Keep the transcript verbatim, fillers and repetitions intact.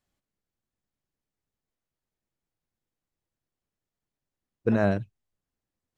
Benar.